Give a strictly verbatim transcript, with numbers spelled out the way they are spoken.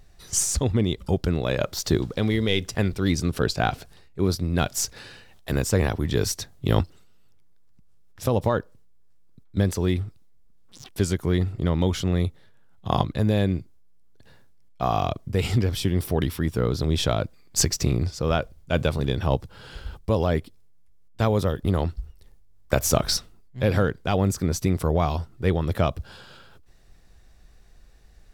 so many open layups too. And we made ten threes in the first half. It was nuts. And then second half, we just, you know, fell apart mentally, physically, you know, emotionally. Um, and then uh, they ended up shooting forty free throws and we shot sixteen. So that, that definitely didn't help. But like, that was our, you know, that sucks. Mm-hmm. It hurt. That one's going to sting for a while. They won the cup.